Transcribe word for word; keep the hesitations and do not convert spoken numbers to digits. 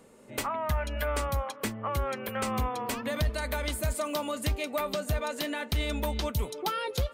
Oh no, oh no. Debeta kabisa songo muziki gwavuze bazina timbukutu.